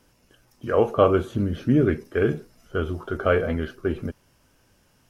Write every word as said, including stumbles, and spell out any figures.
Die Aufgabe ist ziemlich schwierig, gell?, versuchte Kai ein Gespräch mit